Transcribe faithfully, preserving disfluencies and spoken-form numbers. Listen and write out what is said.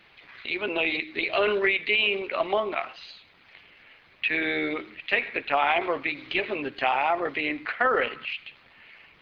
even the, the unredeemed among us, to take the time or be given the time or be encouraged